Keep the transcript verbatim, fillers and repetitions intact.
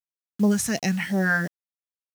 Melissa and her